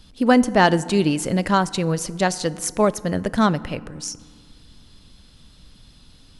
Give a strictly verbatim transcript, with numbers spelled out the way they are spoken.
He went about his duties in a costume which suggested the sportsman of the comic papers.